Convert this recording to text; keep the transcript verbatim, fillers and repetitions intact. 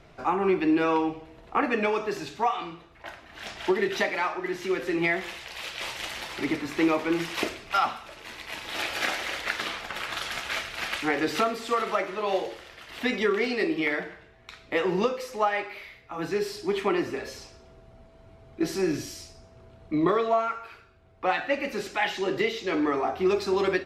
I don't even know, I don't even know what this is from. We're gonna check it out. We're gonna see what's in here. Let me get this thing open. Ah. All right, there's some sort of like little figurine in here. It looks like, oh, is this, which one is this? This is Murloc, but I think it's a special edition of Murloc. He looks a little bit